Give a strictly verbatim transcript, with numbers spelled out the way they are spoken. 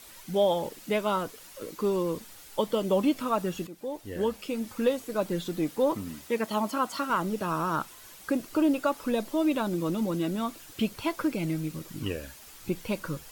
뭐 내가 그 어떤 놀이터가 될 수도 있고 예. 워킹 플레이스가 될 수도 있고 음. 그러니까 자동차가 차가 아니다. 그, 그러니까 플랫폼이라는 거는 뭐냐면 빅테크 개념이거든요. 예. 빅테크.